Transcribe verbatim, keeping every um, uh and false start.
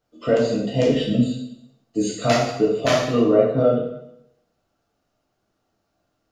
presentations discuss the fossil record